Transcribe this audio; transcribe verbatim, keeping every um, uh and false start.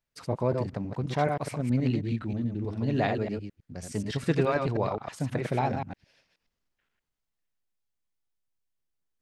صفقات انت ما كنتش عارف اصلا مين اللي بيجي ومين اللي بيروح، مين اللعيبه دي، بس انت شفت دلوقتي هو احسن فريق في العالم.